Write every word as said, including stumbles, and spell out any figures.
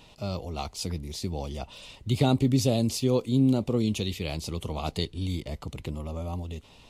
eh, o l'Ax che dir si voglia, di Campi Bisenzio in provincia di Firenze. Lo trovate lì, ecco perché non l'avevamo detto.